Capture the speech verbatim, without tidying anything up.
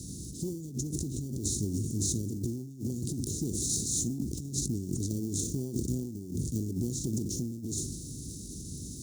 Here I drifted helplessly and saw the gloomy, rocky cliffs sweep past me as I was hurled downward on the breast of the tremendous